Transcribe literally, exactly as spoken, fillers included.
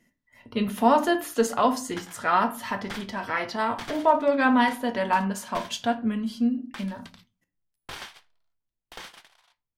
Den Vorsitz des Aufsichtsrats hatte Dieter Reiter, Oberbürgermeister der Landeshauptstadt München, inne.